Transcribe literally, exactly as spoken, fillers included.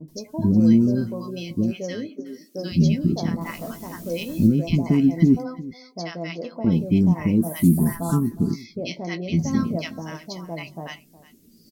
sẽ phát triển từ vùng miền biên giới, rồi chiếu trở lại quan làm thuế, hiện tại thần thông, trở về những quan hiện tại và xả vọng, hiện thần biến sau nhập vào trong đảnh Phật.